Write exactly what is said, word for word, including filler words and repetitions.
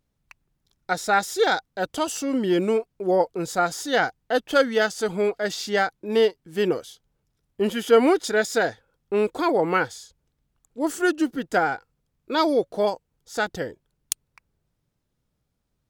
Asase a ɛtɔ so mmienu wɔ nsase a atwa wiase ho ahyia ne Venus. Nhwehwɛmu kyerɛ sɛ nkwa wɔ Mars. Wofiri Jupiter na wokɔ Saturn.